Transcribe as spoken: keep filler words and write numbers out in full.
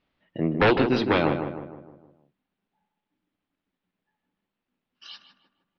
and bolted as well.